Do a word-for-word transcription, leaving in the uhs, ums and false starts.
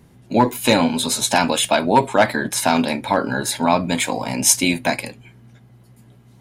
Warp Films was established by Warp Records founding partners Rob Mitchell and Steve Beckett.